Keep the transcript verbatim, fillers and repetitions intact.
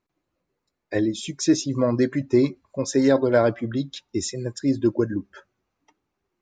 Elle est successivement députée, conseillère de la République et sénatrice de Guadeloupe.